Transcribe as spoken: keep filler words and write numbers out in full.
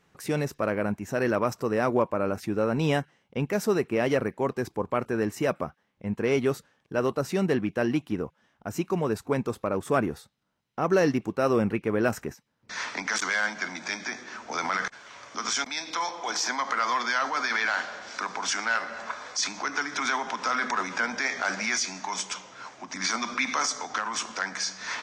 acciones para garantizar el abasto de agua para la ciudadanía en caso de que haya recortes por parte del CIAPA, entre ellos la dotación del vital líquido, así como descuentos para usuarios. Habla el diputado Enrique Velázquez. En caso de intermitente o de mala dotación o el sistema operador de agua deberá proporcionar cincuenta litros de agua potable por habitante al día sin costo, utilizando pipas o carros o tanques.